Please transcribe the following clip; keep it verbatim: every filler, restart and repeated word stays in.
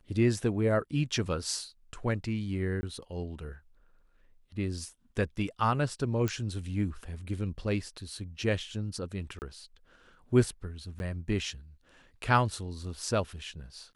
It is that we are each of us twenty years older. It is that the honest emotions of youth have given place to suggestions of interest, whispers of ambition, counsels of selfishness.